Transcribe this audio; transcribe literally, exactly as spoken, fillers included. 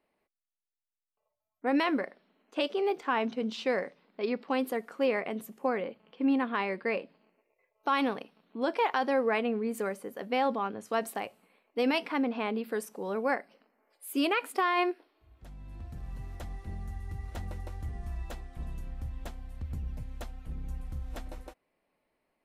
Remember, taking the time to ensure that your points are clear and supported can mean a higher grade. Finally, look at other writing resources available on this website. They might come in handy for school or work. See you next time!